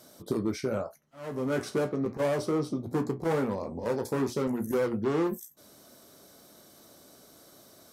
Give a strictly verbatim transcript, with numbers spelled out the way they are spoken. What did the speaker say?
to the shaft. Now the next step in the process is to put the point on. Well, the first thing we've got to do